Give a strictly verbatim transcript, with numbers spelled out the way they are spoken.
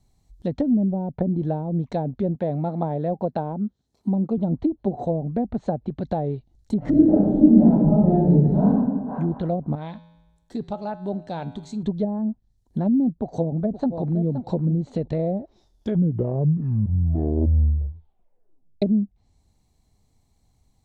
และถึงแม้ว่าแผ่นดินลาวมีการเปลี่ยนแปลงมากมายแล้วก็ตามมันก็ยังถูกปกครองแบบประชาธิปไตยที่ขึ้นตามสุญญากาศอยู่ตลอดมาคือภาครัฐบงการทุกสิ่งทุกอย่างนั้นแม่นปกครองแบบสังคมนิยมคอมมิวนิสต์แท้ๆแต่ในด้านอื่นนั้น